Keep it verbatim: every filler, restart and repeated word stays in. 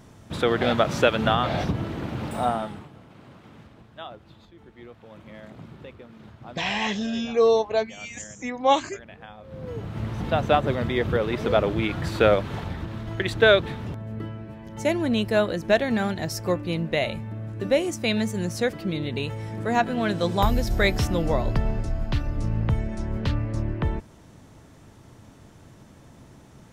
So we're doing about seven knots. Um, no, it's super beautiful in here. I'm thinking, I'm Bello, bravissimo! We're gonna have, it sounds like we're gonna be here for at least about a week, so pretty stoked. San Juanico is better known as Scorpion Bay. The bay is famous in the surf community for having one of the longest breaks in the world.